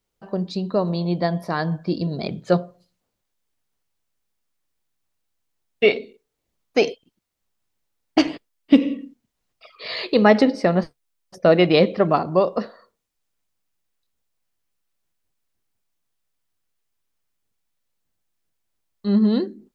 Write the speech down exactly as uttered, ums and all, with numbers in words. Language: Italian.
con cinque omini danzanti in mezzo. Sì. Sì. Immagino che ci sia una storia dietro, ma boh. Mhm.